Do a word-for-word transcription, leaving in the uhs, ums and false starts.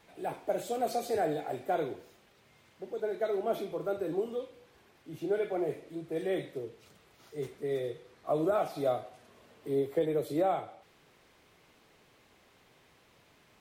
las personas hacen al, al cargo. Vos podés tener el cargo más importante del mundo y si no le pones intelecto, este, audacia, eh, generosidad,